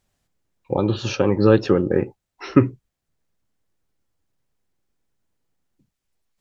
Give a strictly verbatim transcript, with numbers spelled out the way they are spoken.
هو عنده سوشيال انكزايتي ولا ايه؟